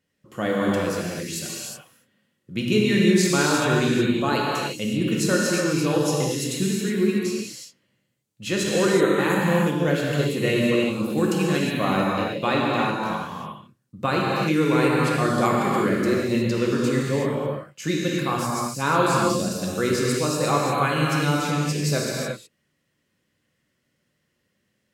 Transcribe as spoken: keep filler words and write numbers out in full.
prioritizing yourself. Begin your new smile journey with Byte, and you can start seeing results in just two to three weeks. Just order your at-home impression kit today for only fourteen ninety-five at byte dot com. Byte clear liners are doctor-directed and delivered to your door. Treatment costs thousands less than braces, plus they offer financing options, et cetera.